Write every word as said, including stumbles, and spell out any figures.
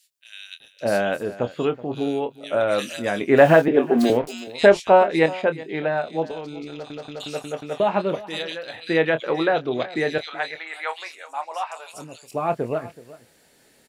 آآ تصرفه آآ يعني إلى هذه الأمور، سيبقى ينشد إلى وضع ال ملاحظة احتياجات احتياجات أولاده واحتياجاته العائلية اليومية، مع ملاحظة أن استطلاعات الرأي